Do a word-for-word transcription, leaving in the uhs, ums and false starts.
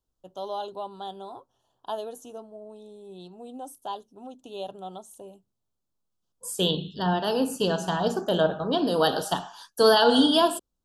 de todo algo a mano, ha de haber sido muy, muy nostálgico, muy tierno, no sé. Sí, la verdad que sí, o sea, eso te lo recomiendo igual, o sea, todavía